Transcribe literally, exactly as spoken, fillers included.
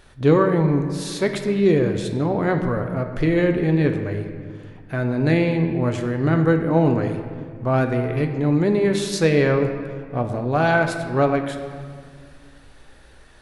During sixty years, no emperor appeared in Italy, and the name was remembered only by the ignominious sale of the last relics